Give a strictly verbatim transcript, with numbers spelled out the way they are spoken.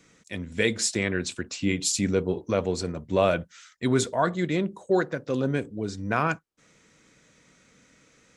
and vague standards for T H C level, levels in the blood, it was argued in court that the limit was not